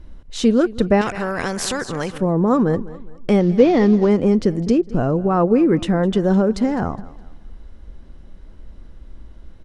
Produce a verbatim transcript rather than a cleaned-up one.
She looked about her uncertainly for a moment, and then went into the depot while we returned to the hotel.